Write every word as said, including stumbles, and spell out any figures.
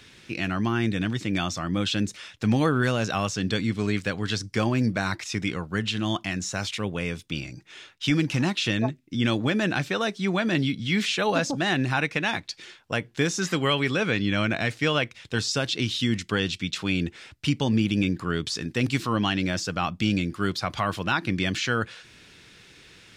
and our mind and everything else, our emotions, the more we realize, Allison, don't you believe that we're just going back to the original ancestral way of being? Human connection, yeah. you know, women, I feel like you women, you, you show us men how to connect. Like, this is the world we live in, you know, and I feel like there's such a huge bridge between people meeting in groups. And thank you for reminding us about being in groups, how powerful that can be. I'm sure